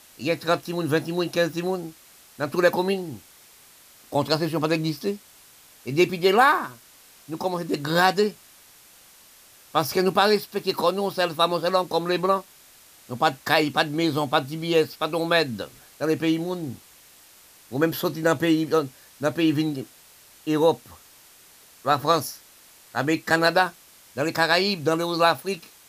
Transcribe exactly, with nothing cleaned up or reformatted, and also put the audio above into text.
il y a trente timounes, vingt timounes, quinze timounes dans toutes les communes. Contraception n'a pas existé. Et depuis de là, nous commençons à dégrader. Parce que nous ne pas respecter comme nous, c'est le fameux salon comme les blancs. Nous pas de caille, pas de maison, pas de T B S, pas d'omède dans les pays monde. Ou même sortir dans le pays, dans le pays Europe, la France, l'Amérique, le Canada, dans les Caraïbes, dans l'Afrique,